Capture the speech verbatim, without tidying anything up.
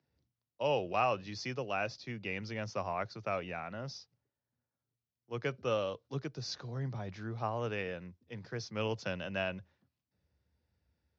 Oh, wow. Did you see the last two games against the Hawks without Giannis? Look at the look at the scoring by Drew Holiday and, and Chris Middleton. And then